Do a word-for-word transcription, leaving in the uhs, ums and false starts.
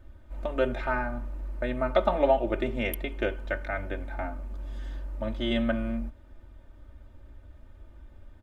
ต้องเดินทางไปมาก็ต้องระวังอุบัติเหตุที่เกิดจากการเดินทางบางทีมัน